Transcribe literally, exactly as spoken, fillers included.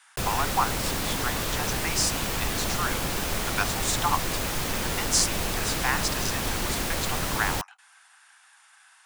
All at once, strange as it may seem, it is true, the vessel stopped, and the men seemed as fast as if it was fixed on the ground.